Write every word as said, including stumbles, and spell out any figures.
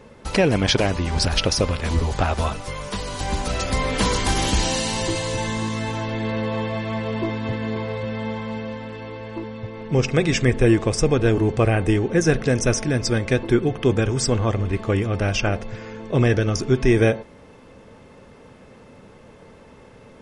Kellemes rádiózást a Szabad Európával! Most megismételjük a Szabad Európa Rádió ezerkilencszázkilencvenkettő. október huszonharmadikai adását, amelyben az öt éve